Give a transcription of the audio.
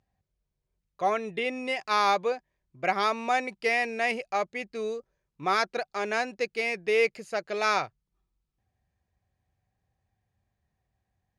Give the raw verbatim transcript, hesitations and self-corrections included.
कौण्डिन्य आब ब्राह्मणकेँ नहि अपितु मात्र अनन्तकेँ देखि सकलाह।